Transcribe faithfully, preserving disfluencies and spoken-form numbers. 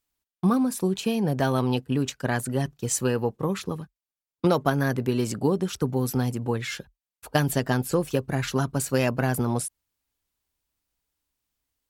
Мама случайно дала мне ключ к разгадке своего прошлого, но понадобились годы, чтобы узнать больше. В конце концов, я прошла по своеобразному